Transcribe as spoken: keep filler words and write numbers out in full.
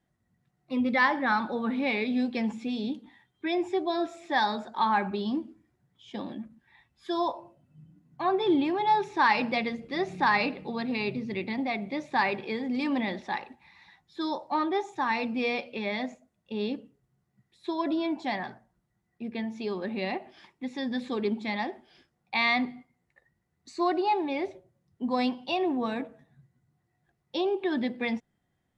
In the diagram over here, you can see principal cells are being shown. So on the luminal side, that is this side, over here it is written that this side is luminal side. So on this side, there is a sodium channel. You can see over here, this is the sodium channel, and sodium is going inward into the principal